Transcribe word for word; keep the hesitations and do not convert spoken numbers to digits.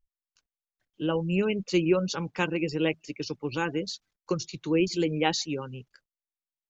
La unió entre ions amb càrregues elèctriques oposades constitueix l'enllaç iònic.